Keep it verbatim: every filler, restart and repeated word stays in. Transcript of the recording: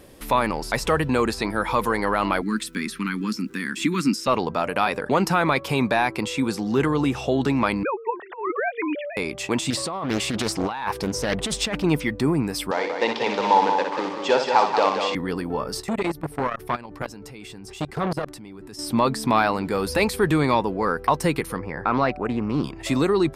Finals, I started noticing her hovering around my workspace when I wasn't there. She wasn't subtle about it either. One time I came back and she was literally holding my notebook page. When she saw me, she just laughed and said, "Just checking if you're doing this right." Then came the moment that proved just how dumb she really was. Two days before our final presentations, she comes up to me with this smug smile and goes, "Thanks for doing all the work. I'll take it from here." I'm like, "What do you mean?" She literally